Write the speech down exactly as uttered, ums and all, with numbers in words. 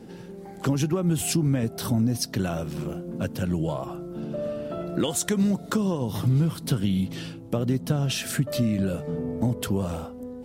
quand je dois me soumettre en esclave à ta loi, lorsque mon corps meurtri par des tâches futiles en toi